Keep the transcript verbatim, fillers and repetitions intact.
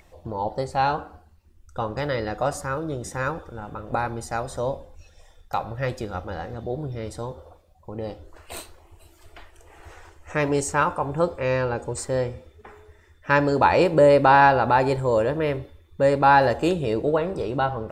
một tới sáu. Còn cái này là có sáu nhân sáu là bằng ba mươi sáu số. Cộng hai trường hợp này lại là bốn mươi hai số. Câu D. hai mươi sáu công thức A là câu C. hai mươi bảy B ba là ba dây thừa đó mấy em. B ba là ký hiệu của quán chỉ ba phần